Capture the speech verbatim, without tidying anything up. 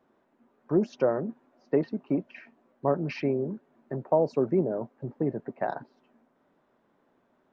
Bruce Dern, Stacy Keach, Martin Sheen, and Paul Sorvino completed the cast.